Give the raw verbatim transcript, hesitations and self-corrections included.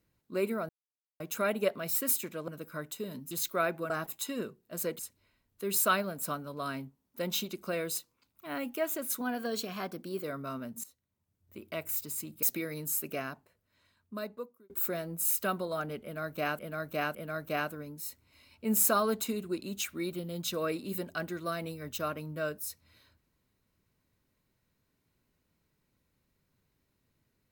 Later on, I try to get my sister to listen to the cartoons, describe what I laugh too, as I there's silence on the line. Then she declares, I guess it's one of those you had to be there moments. The ecstasy experience the gap. My book group friends stumble on it in our, gath- in, our gath- in our gatherings. In solitude, we each read and enjoy, even underlining or jotting notes.